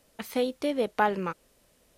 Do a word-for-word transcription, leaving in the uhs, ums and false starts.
Aceite de palma.